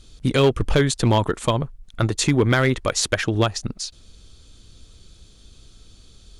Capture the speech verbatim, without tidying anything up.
The Earl proposed to Margaret Farmer, and the two were married by special license.